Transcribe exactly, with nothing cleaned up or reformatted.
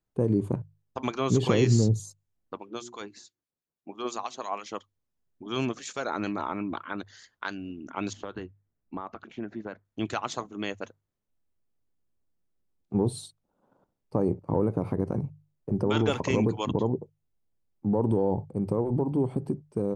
مختلفة. طب ماكدونالدز مش عيب كويس. ناس. طب ماكدونالدز كويس. ماكدونالدز عشرة على عشرة. ماكدونالدز مفيش فرق عن عن عن عن عن السعودية. ما اعتقدش ان في فرق، يمكن عشرة في المية فرق. بص، طيب هقول لك على حاجة تانية. انت برضو برجر ح- كينج رابط برضه. برابط. برضو اه انت رابط برضو حتة